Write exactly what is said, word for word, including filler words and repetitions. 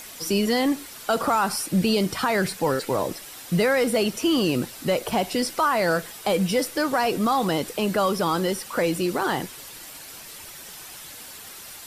season across the entire sports world. There is a team that catches fire at just the right moment and goes on this crazy run.